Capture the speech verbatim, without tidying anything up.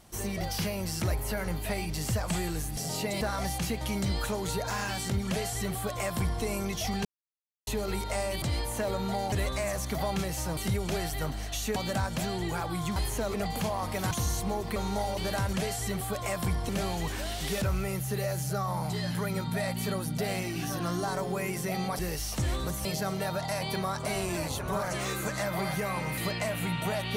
See the changes like turning pages. How real is this change? Time is ticking, you close your eyes and you listen for everything that you surely add. Tell them all to ask if I'm missing to your wisdom. Shit all that I do, how we you tell in the park and I'm smoking more that I listen for everything new. Get them into that zone, bring them back to those days. In a lot of ways ain't much this, but things I'm never acting my age, but forever young, for every breath